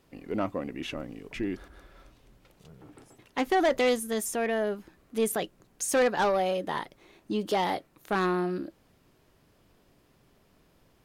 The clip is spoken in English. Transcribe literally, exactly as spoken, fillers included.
They're not going to be showing you the truth. I feel that there's this sort of, this like sort of L A that you get from